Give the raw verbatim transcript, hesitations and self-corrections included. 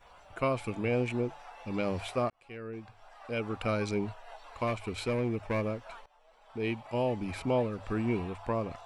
cost of management, amount of stock carried, advertising, cost of selling the product, they'd all be smaller per unit of product.